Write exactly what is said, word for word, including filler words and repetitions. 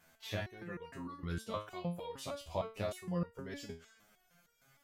Check out our rotoviz dot com forward slash podcast for more information.